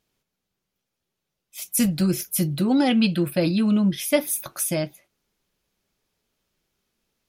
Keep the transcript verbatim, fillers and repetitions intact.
Tetteddu tetteddu armi d-tufa yiwen umeksa testeqsa-t.